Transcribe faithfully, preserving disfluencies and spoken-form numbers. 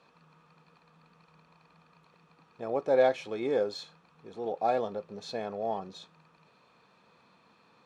Now what that actually is, is a little island up in the San Juans.